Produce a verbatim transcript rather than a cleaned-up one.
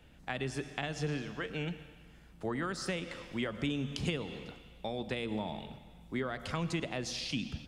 As it is written, for your sake we are being killed all day long. We are accounted as sheep